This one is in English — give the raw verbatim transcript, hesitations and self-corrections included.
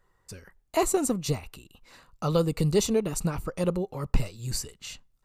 Essence of Jackie, a leather conditioner that's not for edible or pet usage.